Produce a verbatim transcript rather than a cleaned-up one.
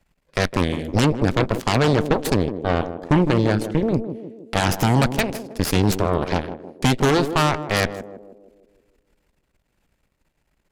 at øh, mængden af folk, der fravælger frugtting og kun vælger streaming, er steget markant det seneste år her. Det er gået fra, at